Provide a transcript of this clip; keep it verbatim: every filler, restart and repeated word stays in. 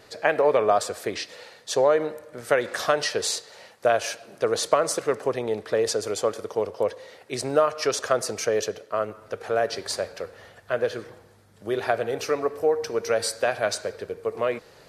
and other loss of fish. So I'm very conscious that the response that we're putting in place as a result of the Code of Cut is not just concentrated on the pelagic sector, and that it will have an interim report to address that aspect of it. But my